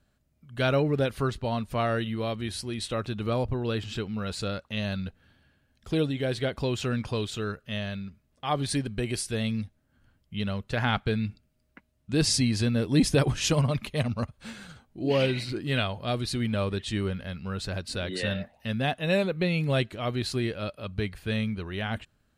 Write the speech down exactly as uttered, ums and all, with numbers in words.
got over that first bonfire, you obviously start to develop a relationship with Marissa, and clearly you guys got closer and closer, and obviously the biggest thing, you know, to happen this season, at least that was shown on camera, was, you know, obviously we know that you and, and Marissa had sex, yeah. and, and that and it ended up being, like, obviously a, a big thing, the reaction.